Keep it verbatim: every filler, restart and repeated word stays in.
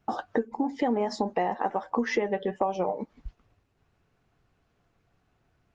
que confirmer à son père avoir couché avec le forgeron.